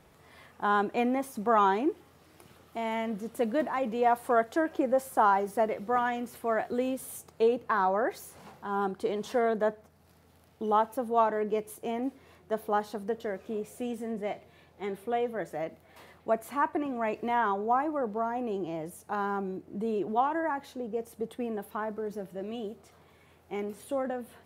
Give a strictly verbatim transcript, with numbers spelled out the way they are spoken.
um, in this brine. And it's a good idea for a turkey this size that it brines for at least eight hours um, to ensure that lots of water gets in the flesh of the turkey, seasons it, and flavors it. What's happening right now, why we're brining, is um, the water actually gets between the fibers of the meat and sort of